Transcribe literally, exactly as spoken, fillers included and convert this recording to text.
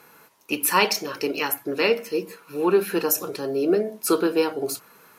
Die Zeit nach dem Ersten Weltkrieg wurde für das Unternehmen zur Bewährungs-